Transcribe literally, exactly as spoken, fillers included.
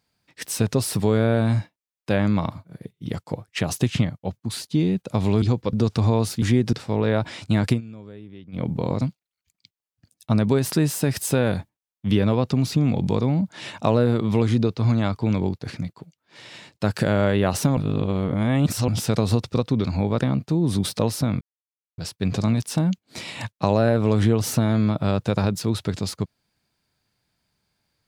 chce to svoje téma jako částečně opustit a vložit ho do toho svýžit portfolia nějaký nový vědní obor. A nebo jestli se chce věnovat tomu svým oboru, ale vložit do toho nějakou novou techniku. Tak já jsem se rozhodl pro tu druhou variantu, zůstal jsem ve spintronice, ale vložil jsem terahertzovou spektroskopii.